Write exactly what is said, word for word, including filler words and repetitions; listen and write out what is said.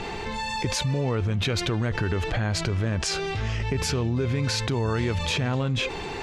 It's more than just a record of past events. It's a living story of challenge,